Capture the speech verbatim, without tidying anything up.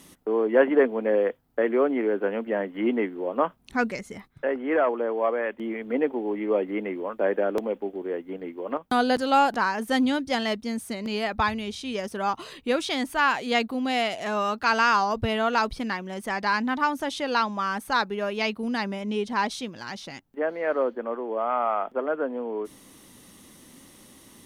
ဟိုရရှိတဲ့ငွေနဲ့တိုက်လျောညီတွေဇာတ်ကြောင်းပြန်ရေးနေပြီပေါ့နော်ဟုတ်ကဲ့ဆရာအဲရေးတာကိုလည်းဟိုပဲဒီမိနစ်ကိုကိုကြီးကရေးနေပြီပေါ့ဒါရိုက်တာလုံးမဲ့ပုံကိုတွေကရေးနေပြီပေါ့နော်အော်လက်တလောဒါဇာတ်ညွှန်းပြန်လဲပြင်ဆင်နေတဲ့အပိုင်းတွေရှိရဆိုတော့ရုပ်ရှင်စရိုက်ကူးမဲ့ကာလရောဘယ်တော့လောက်ဖြစ်နိုင်မလဲဆရာဒါ၂၀၁၈လောက်မှာစပြီးတော့ရိုက်ကူးနိုင်မဲ့အနေအထားရှိမလားရှင်ကျမ်းမြတ်တော့ကျွန်တော်တို့ကဇလတ်ဇာတ်ညွှန်းကို